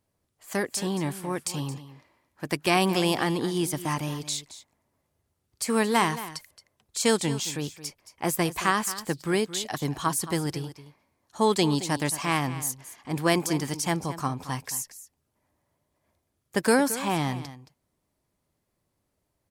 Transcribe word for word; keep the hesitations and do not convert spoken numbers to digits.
thirteen or fourteen, with the gangly unease of that age. To her left, children shrieked as they passed the bridge of impossibility, holding each other's hands, and went into the temple complex. The girl's hand